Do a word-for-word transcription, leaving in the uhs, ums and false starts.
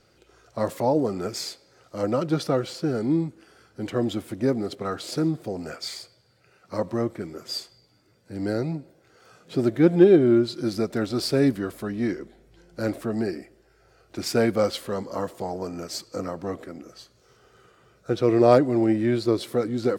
Our fallenness, our, not just our sin in terms of forgiveness, but our sinfulness, our brokenness. Amen? So the good news is that there's a Savior for you and for me to save us from our fallenness and our brokenness. And so tonight when we use those use that